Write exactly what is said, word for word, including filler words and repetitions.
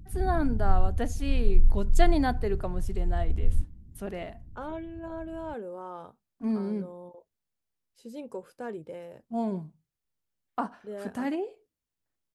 つなんだ。私、ごっちゃになってるかもしれないです。それ。アールアールアール は、うん、あうん。の、主人公ふたりで、うん。あ、で、あ、二人